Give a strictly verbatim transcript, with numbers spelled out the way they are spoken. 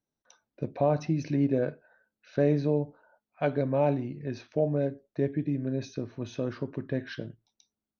The party's leader, Faisal Agamali, is former Deputy Minister for Social Protection.